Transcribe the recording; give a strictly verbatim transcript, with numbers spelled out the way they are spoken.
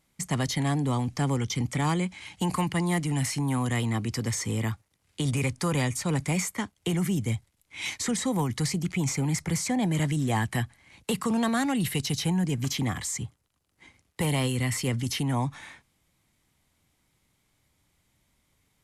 Stava cenando a un tavolo centrale in compagnia di una signora in abito da sera. Il direttore alzò la testa e lo vide. Sul suo volto si dipinse un'espressione meravigliata e con una mano gli fece cenno di avvicinarsi. Pereira si avvicinò